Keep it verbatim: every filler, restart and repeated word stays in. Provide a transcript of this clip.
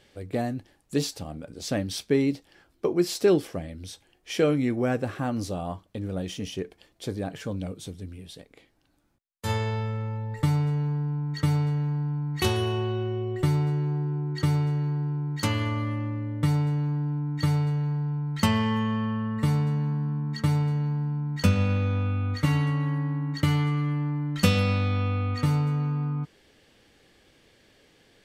Again, this time at the same speed, but with still frames, showing you where the hands are in relationship to the actual notes of the music.